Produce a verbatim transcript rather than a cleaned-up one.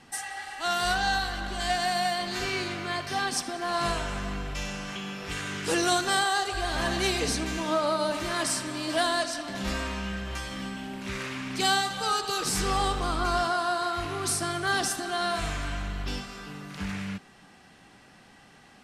Άγγελοι με τα σπρά, κλονάρια λησμόνια μοιράζουν κι από το σώμα μου σαν άστρα